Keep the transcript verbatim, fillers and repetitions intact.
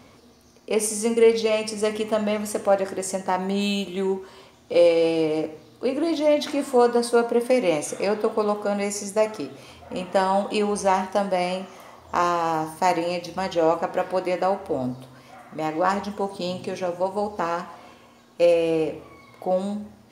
Esses ingredientes aqui também você pode acrescentar milho, é, o ingrediente que for da sua preferência. Eu tô colocando esses daqui. Então, e usar também a farinha de mandioca para poder dar o ponto. Me aguarde um pouquinho que eu já vou voltar é, com